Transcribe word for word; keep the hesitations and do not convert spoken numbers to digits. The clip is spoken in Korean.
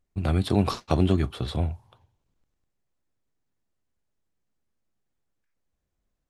남해 쪽은 가- 가본 적이 없어서.